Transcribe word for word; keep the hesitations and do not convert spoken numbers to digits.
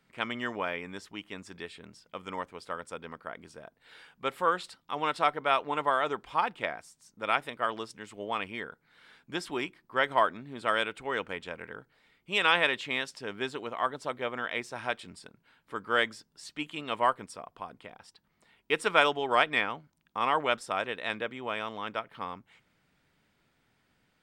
coming your way in this weekend's editions of the Northwest Arkansas Democrat Gazette. But first, I want to talk about one of our other podcasts that I think our listeners will want to hear. This week, Greg Harton, who's our editorial page editor, he and I had a chance to visit with Arkansas Governor Asa Hutchinson for Greg's Speaking of Arkansas podcast. It's available right now on our website at N W A online dot com.